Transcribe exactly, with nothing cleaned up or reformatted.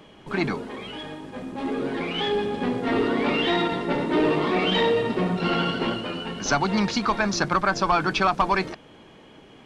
Klidu. Za vodním příkopem se propracoval do čela favorit